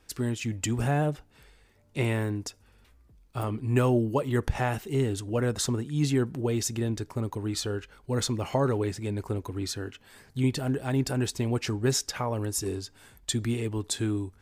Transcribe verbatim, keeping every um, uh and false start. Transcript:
experience you do have, and um, know what your path is. What are some of the easier ways to get into clinical research? What are some of the harder ways to get into clinical research? You need to. Under, I need to understand what your risk tolerance is to be able to